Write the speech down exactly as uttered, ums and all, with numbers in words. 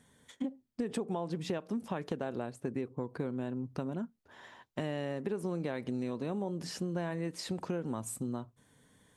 De çok malcı bir şey yaptım fark ederlerse diye korkuyorum yani muhtemelen. Ee, biraz onun gerginliği oluyor ama onun dışında yani iletişim kurarım aslında.